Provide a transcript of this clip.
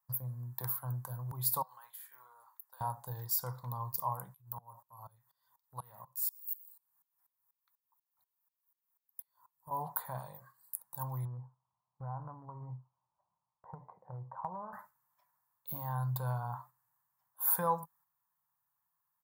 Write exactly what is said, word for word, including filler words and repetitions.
something different, then we still make sure that the circle nodes are ignored by layouts. Okay, then we randomly pick a color and uh, fill